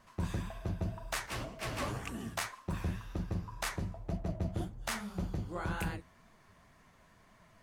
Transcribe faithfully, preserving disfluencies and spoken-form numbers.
Grind.